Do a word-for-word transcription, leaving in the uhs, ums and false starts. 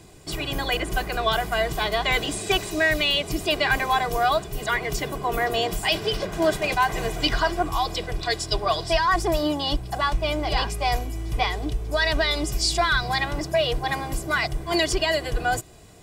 Reading the latest book in the Waterfire Saga. There are these six mermaids who save their underwater world. These aren't your typical mermaids. I think the coolest thing about them is they come from all different parts of the world. They all have something unique about them that yeah. makes them them. One of them's strong, one of them's brave, one of them's smart. When they're together, they're the most